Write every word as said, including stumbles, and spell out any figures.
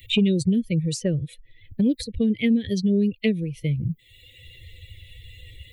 She knows nothing herself, and looks upon Emma as knowing everything.